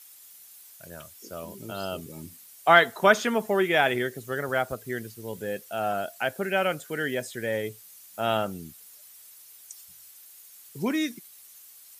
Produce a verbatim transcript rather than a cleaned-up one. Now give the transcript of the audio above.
I know. So, um, all right. Question before we get out of here, because we're going to wrap up here in just a little bit. Uh, I put it out on Twitter yesterday. Um, who do you